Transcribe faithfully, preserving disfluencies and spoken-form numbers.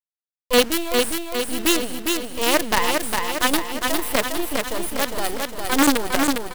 ABS ABB airbag आणि इतर safety features बद्दल अनुमोदन